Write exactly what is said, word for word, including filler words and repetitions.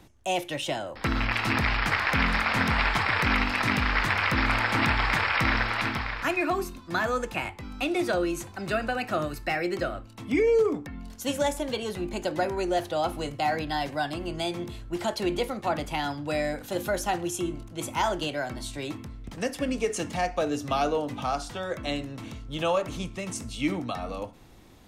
After show. I'm your host, Milo the Cat, and as always, I'm joined by my co-host, Barry the Dog. You! So these last ten videos, we picked up right where we left off with Barry and I running, and then we cut to a different part of town where, for the first time, we see this alligator on the street. And that's when he gets attacked by this Milo imposter, and you know what? He thinks it's you, Milo.